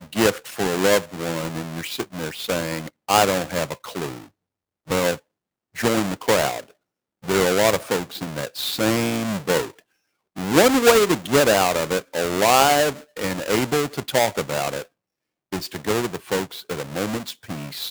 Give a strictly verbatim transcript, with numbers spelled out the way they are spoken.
gift for a loved one and you're sitting there saying, I don't have a clue. Well, join the crowd. There are a lot of folks in that same boat. One way to get out of it alive and able to talk about it is to go to the folks at A Moment's Peace